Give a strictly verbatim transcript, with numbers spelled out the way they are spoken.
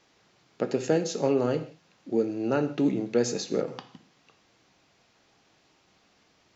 But the fans online were none too impressed as well.